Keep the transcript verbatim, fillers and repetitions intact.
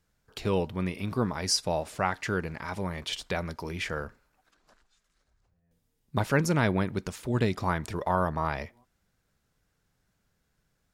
killed when the Ingram Icefall fractured and avalanched down the glacier. My friends and I went with the four-day climb through R M I.